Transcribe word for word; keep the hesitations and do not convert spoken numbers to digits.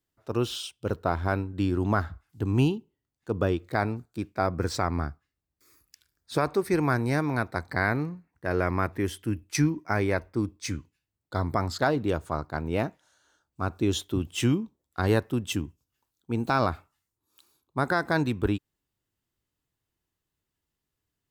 terus bertahan di rumah demi kebaikan kita bersama. Suatu firman-Nya mengatakan dalam Matius tujuh ayat tujuh. Gampang sekali dihafalkan ya. Matius tujuh ayat tujuh. Mintalah, maka akan diberi.